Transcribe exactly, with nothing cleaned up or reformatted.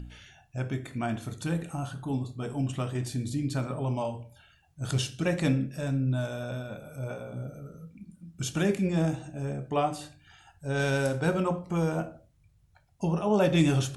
heb ik mijn vertrek aangekondigd bij Omslaghit. Sindsdien zijn er allemaal gesprekken en uh, uh, besprekingen uh, plaats. Uh, we hebben op, uh, over allerlei dingen gesproken.